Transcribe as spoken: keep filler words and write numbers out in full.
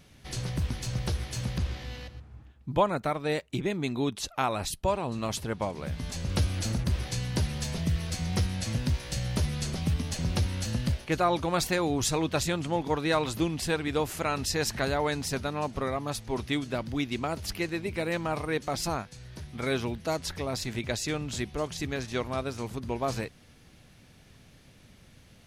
Bona tarda i benvinguts a l'Esport al nostre poble. Què tal, com esteu? Salutacions molt cordials d'un servidor, Francesc Callau, encetant el programa esportiu d'avui dimarts que dedicarem a repassar resultats, classificacions i pròximes jornades del futbol base.